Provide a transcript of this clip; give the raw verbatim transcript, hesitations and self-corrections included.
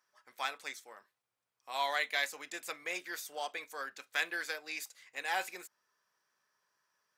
and find a place for him. Alright guys, so we did some major swapping for our defenders at least, and as you can